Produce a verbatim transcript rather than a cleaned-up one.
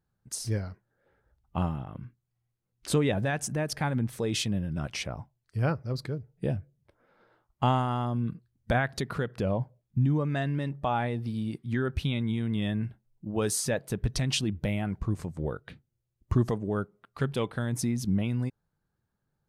Yeah. Um. So yeah, that's that's kind of inflation in a nutshell. Yeah, that was good. Yeah. Um. Back to crypto. New amendment by the European Union was set to potentially ban proof of work. Proof of work cryptocurrencies mainly